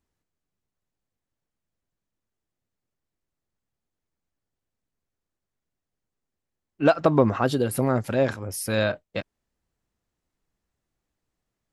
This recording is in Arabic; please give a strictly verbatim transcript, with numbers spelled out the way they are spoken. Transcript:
لا طبعا ما حدش يقدر يستغنى عن الفراخ، بس